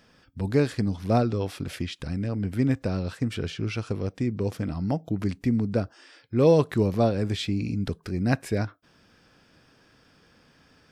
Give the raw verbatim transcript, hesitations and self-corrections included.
בוגר חינוך ולדורף לפי שטיינר מבין את הערכים של השילוש החברתי באופן עמוק ובלתי מודע, לא כי הוא עבר איזושהי אינדוקטרינציה,